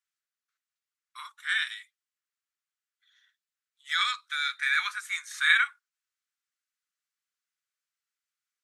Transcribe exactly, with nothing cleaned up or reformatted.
Ok. Yo te, te debo ser sincero.